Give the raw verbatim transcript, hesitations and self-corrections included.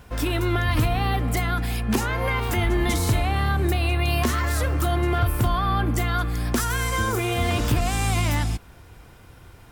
Keep my head down, got nothing to share. Maybe I should put my phone down. I don't really care.